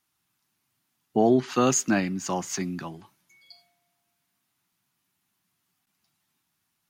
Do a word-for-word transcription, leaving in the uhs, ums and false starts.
All first names are single.